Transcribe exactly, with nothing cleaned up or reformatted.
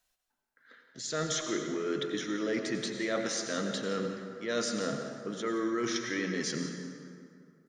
The Sanskrit word is related to the Avestan term "yasna" of Zoroastrianism.